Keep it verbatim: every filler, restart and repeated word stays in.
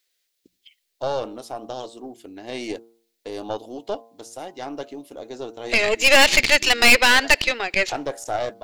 اه الناس عندها ظروف ان هي آه، مضغوطة، بس عادي عندك يوم في الأجازة بتريح ايوه، دي فيه بقى فكرة لما يبقى عندك يوم اجازة. عندك ساعات